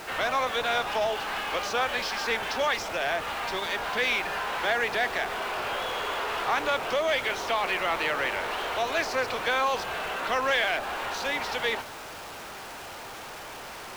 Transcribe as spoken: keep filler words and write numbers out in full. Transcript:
It may not have been her fault, but certainly she seemed twice there to impede Mary Decker. And a booing has started around the arena. Well, this little girl's career seems to be